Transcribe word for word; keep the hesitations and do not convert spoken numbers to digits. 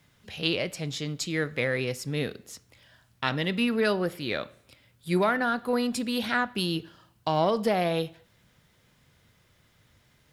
Pay attention to your various moods. I'm going to be real with you. You are not going to be happy all day,